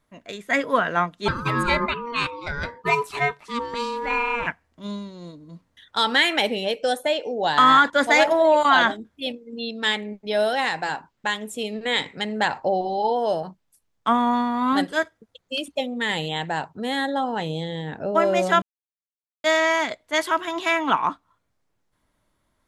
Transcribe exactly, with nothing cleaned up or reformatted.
ไอ้ไส้อั่วลองกินมันชื่อแต่งงานเหรอมันชื่อพิมมี่แรกอืมอ๋อไม่หมายถึงไอ้ตัวไส้อั่วอ๋ออะตัวไส้เพราะว่าอั่วไส้อั่วน้ำจิ้มมีมันเยอะอ่ะแบบบางชิ้นน่ะมันแบบโอ้อ๋อเหมือนก็ที่เชียงใหม่อ่ะแบบไม่อร่อยอ่ะเออ อ้วนไม่ชอบเจ๊เจ๊ชอบแห้งๆเหรอ